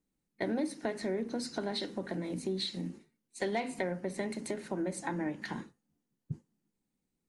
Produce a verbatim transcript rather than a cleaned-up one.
The Miss Puerto Rico Scholarship Organization selects the representative for Miss America.